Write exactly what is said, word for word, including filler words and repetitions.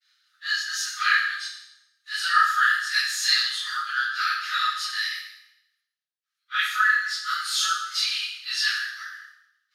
business environment. Visit our friends at sales arbiter dot com today. My friends, uncertainty is everywhere.